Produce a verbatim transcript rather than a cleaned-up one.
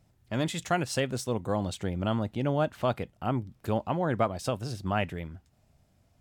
And then she's trying to save this little girl in this dream. And I'm like, you know what? Fuck it. I'm go- I'm worried about myself. This is my dream.